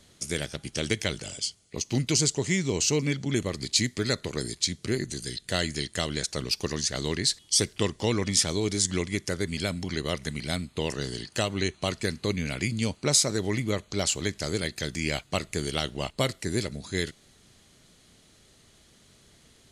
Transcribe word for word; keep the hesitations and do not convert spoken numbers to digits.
de la capital de Caldas. Los puntos escogidos son el Boulevard de Chipre, la Torre de Chipre, desde el C A I del Cable hasta los colonizadores, sector colonizadores, Glorieta de Milán, Boulevard de Milán, Torre del Cable, Parque Antonio Nariño, Plaza de Bolívar, Plazoleta de la Alcaldía, Parque del Agua, Parque de la Mujer,